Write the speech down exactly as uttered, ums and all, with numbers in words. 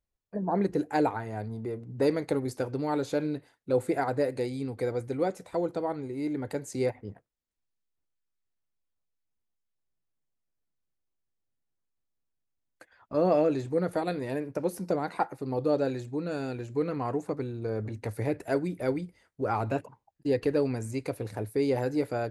معاملة القلعة يعني ب دايمًا كانوا بيستخدموه علشان لو في أعداء جايين وكده، بس دلوقتي اتحوّل طبعًا لإيه، لمكان سياحي يعني. آه، آه، لشبونة فعلًا يعني أنت بُص أنت معاك حق في الموضوع ده، لشبونة لشبونة معروفة بال بالكافيهات أوي، أوي، وقعداتها هادية كده ومزيكا في الخلفية هادية، ف